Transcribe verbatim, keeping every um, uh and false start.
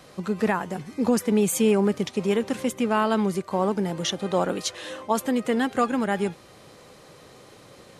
grada. Gost emisije je umetnički direktor festivala, muzikolog Nebojša Todorović. Ostanite na programu Radio